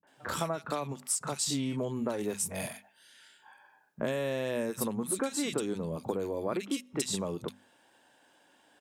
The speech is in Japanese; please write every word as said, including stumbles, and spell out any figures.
なかなか難しい問題ですね。えー、その難しいというのは、これは割り切ってしまうと